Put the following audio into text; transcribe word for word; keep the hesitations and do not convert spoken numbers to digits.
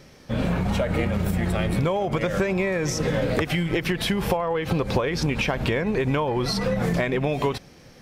Check in a few times. No, but the thing is, if you if you're too far away from the place and you check in, it knows, and it won't go to